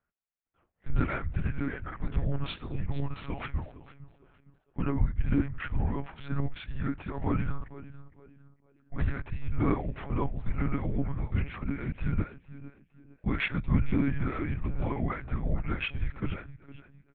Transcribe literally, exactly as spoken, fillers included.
إن الحمد لله نحمده ونستعينه ونستغفره ونعوذ بالله من شرور أنفسنا وسيئات أعمالنا من يهده الله فلا مضل له ومن يضلل فلا هادي له وأشهد أن لا إله إلا الله وحده لا شريك له